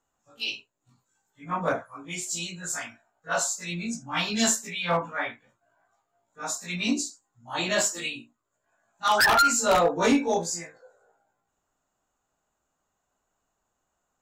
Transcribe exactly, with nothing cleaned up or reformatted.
Okay. Remember, always change the sign. Plus three means minus three outright. Plus three means minus three. Now what is uh, y coefficient?